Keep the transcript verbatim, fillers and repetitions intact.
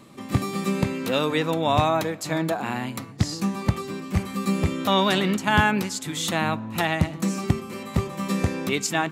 The river water turned to ice. Oh, well, in time this too shall pass. It's not